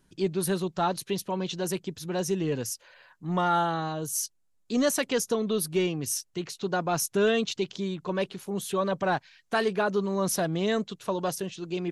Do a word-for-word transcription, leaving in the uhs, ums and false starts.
e dos resultados, principalmente das equipes brasileiras. Mas... E nessa questão dos games, tem que estudar bastante, tem que... Como é que funciona para estar tá ligado no lançamento? Tu falou bastante do Game